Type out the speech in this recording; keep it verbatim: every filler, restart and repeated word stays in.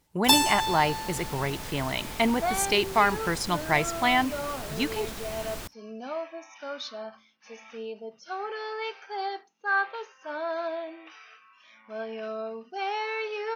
Winning at life is a great feeling, and with the State Farm Personal Price Plan, you can get up to Nova Scotia to see the total eclipse of the sun. Well, you're where you